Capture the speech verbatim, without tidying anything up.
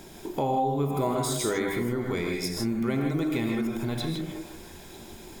all who have gone astray from your ways, and bring them again with penitent